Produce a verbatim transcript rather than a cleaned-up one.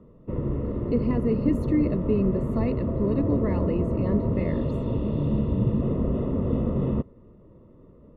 It has a history of being the site of political rallies and fairs.